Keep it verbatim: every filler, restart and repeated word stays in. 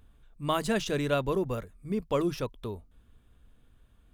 माझ्या शरीराबरोबर मी पळू शकतो.